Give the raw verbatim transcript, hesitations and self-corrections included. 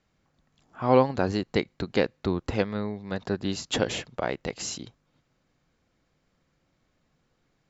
how long does it take to get to Tamil Methodist Church by taxi